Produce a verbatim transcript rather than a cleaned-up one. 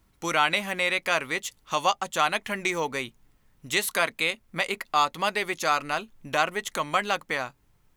ਪੁਰਾਣੇ ਹਨੇਰੇ ਘਰ ਵਿੱਚ ਹਵਾ ਅਚਾਨਕ ਠੰਡੀ ਹੋ ਗਈ, ਜਿਸ ਕਰਕੇ ਮੈਂ ਇੱਕ ਆਤਮਾ ਦੇ ਵਿਚਾਰ ਨਾਲ ਡਰ ਵਿੱਚ ਕੰਬਣ ਲੱਗ ਪਿਆ।